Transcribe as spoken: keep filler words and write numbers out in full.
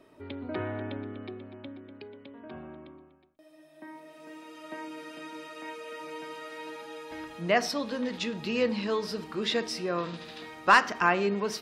Nestled in the Judean hills of Gush Etzion, Bat Ayin was